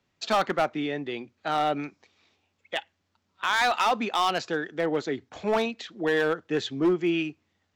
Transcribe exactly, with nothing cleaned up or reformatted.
talk about the ending. Um, I, I'll be honest. There, there was a point where this movie